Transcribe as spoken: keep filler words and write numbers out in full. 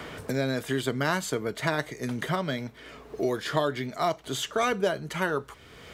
And then if there's a massive attack incoming or charging up, describe that entire